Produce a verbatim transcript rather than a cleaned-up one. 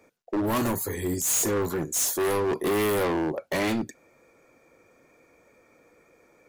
one of his servants fell ill and